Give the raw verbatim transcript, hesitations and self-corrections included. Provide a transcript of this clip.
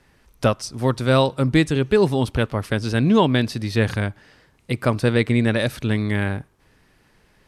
Dat wordt wel een bittere pil voor ons pretparkfans. Er zijn nu al mensen die zeggen, ik kan twee weken niet naar de Efteling... Uh,